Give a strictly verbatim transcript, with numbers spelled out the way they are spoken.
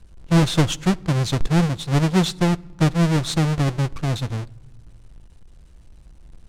He is so struck by his attainments that it is thought that he will someday be president.